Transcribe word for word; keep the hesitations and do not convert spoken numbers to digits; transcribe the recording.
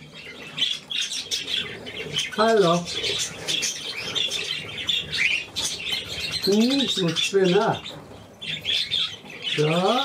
Halo. Nic, uczpyna. Co?